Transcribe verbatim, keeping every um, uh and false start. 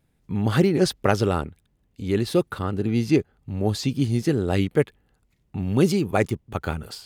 مہرٮ۪ن ٲس پرزلان ییٚلہ سۄ خاندرٕ وز موسیقی ہنٛز لیہ پیٹھ مٔنزۍ وتہِ پکان ٲس۔